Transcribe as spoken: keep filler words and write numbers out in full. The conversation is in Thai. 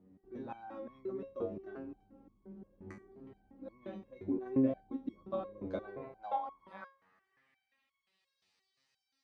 เวลาแม่งก็ไม่ตรงกันแล้วแม่งให้กูนั่งแดกก๋วยเตี๋ยวตอนมึงกำลังนอน